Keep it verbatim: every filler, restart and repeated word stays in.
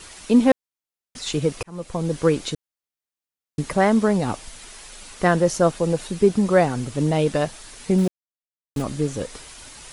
In her she had come upon the breach and, clambering up, found herself on the forbidden ground of a neighbour whom she did not visit.